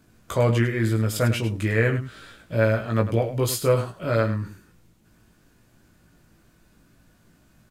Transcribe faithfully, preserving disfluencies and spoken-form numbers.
Call of Duty is an essential game uh, and a blockbuster. Um,